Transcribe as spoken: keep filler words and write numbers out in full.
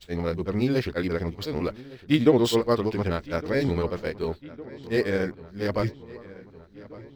numero due per mille, c'è calibra che non ti costa nulla. Il domo rosso quattro volte matematica, tre, numero perfetto. E eh, le